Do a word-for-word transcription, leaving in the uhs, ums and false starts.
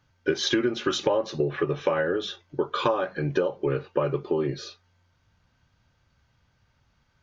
The students responsible for the fires were caught and dealt with by the police.